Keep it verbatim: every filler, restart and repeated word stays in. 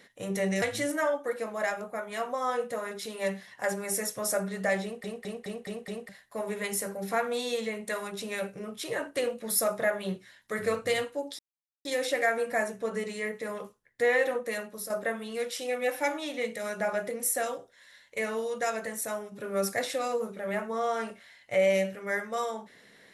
Entendeu? Antes não, porque eu morava com a minha mãe, então eu tinha as minhas responsabilidades em crin, crin, crin, crin, crin, convivência com família, então eu tinha, não tinha tempo só para mim, porque o tempo que que eu chegava em casa e poderia ter um, ter um tempo só para mim, eu tinha minha família, então eu dava atenção, eu dava atenção para meus cachorros, para minha mãe, para o meu irmão.